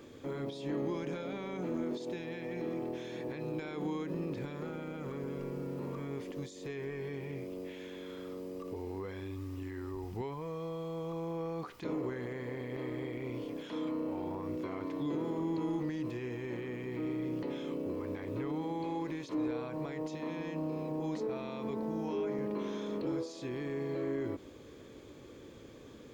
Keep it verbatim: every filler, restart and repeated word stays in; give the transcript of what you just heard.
Perhaps you would have stayed, and I wouldn't have to say, when you walked away on that gloomy day, when I noticed that my temples have acquired a